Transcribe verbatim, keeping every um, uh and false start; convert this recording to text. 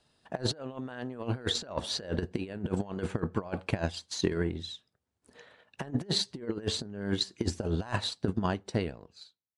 as Emanuel herself said at the end of one of her broadcast series. And this, dear listeners, is the last of my tales.